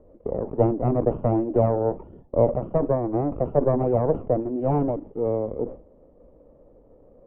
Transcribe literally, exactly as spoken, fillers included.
فقدان أنا بخاين جاو خخبانا خخبانا يعرفت من يامد